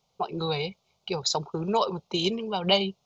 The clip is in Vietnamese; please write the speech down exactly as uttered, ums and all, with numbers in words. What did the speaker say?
mọi người ấy, kiểu sống hướng nội một tí nhưng vào đây